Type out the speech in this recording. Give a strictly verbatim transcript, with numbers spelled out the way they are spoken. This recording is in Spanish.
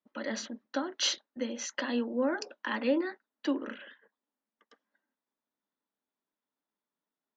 para su Touch de Skyward Arena Tour.